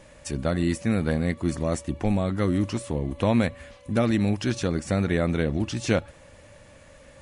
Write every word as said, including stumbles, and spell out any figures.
Da li je istina da je neko iz vlasti pomagao i učestvovao u tome, da li ima učešća Aleksandra i Andreja Vučića,